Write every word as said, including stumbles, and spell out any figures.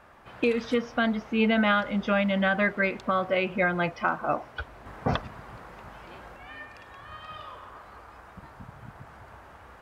It was just fun to see them out enjoying another great fall day here on Lake Tahoe.